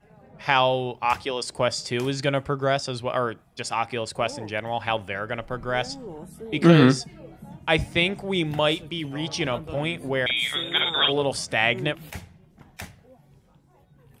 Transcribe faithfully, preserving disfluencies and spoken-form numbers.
how Oculus Quest two is going to progress as well, or just Oculus Quest in general, how they're going to progress. Because mm-hmm. I think we might be reaching a point where we're a little stagnant.